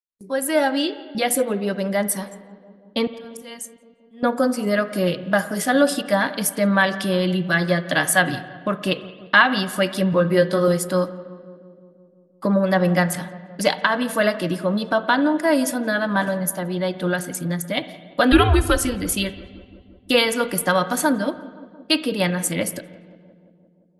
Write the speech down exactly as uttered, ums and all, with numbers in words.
Después de Abby ya se volvió venganza. Entonces, no considero que bajo esa lógica esté mal que Ellie vaya tras Abby, porque Abby fue quien volvió todo esto como una venganza. O sea, Abby fue la que dijo, mi papá nunca hizo nada malo en esta vida y tú lo asesinaste, cuando era muy fácil decir qué es lo que estaba pasando, que querían hacer esto.